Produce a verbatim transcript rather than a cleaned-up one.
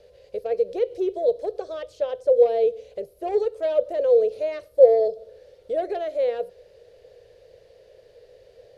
If I could get people to put the hot shots away and fill the crowd pen only half full, you're going to have